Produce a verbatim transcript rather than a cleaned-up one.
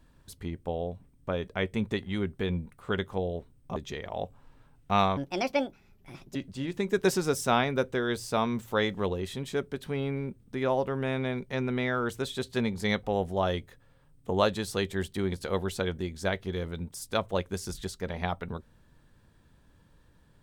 people, but I think that you had been critical of the jail. Um, and there's been... Do, do you think that this is a sign that there is some frayed relationship between the aldermen and, and the mayor, or is this just an example of, like, the legislature's doing its oversight of the executive and stuff like this is just going to happen?